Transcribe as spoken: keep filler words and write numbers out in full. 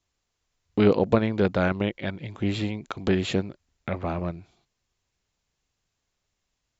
we're opening the dynamic and increasing competition environment.